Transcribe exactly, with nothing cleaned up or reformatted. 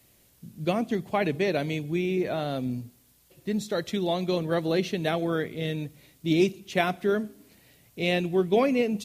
gone through quite a bit. I mean, we um, didn't start too long ago in Revelation. Now we're in the eighth chapter. And we're going into